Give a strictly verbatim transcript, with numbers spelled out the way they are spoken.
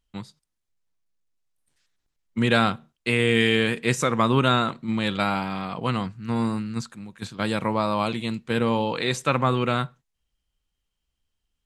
Mira, eh, esta armadura me la, bueno, no, no es como que se la haya robado a alguien, pero esta armadura